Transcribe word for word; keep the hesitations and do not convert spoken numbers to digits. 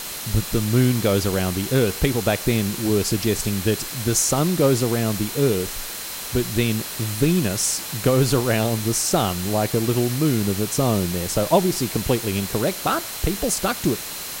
that the moon goes around the Earth. People back then were suggesting that the sun goes around the Earth, but then Venus goes around the sun like a little moon of its own there. So obviously completely incorrect, but people stuck to it.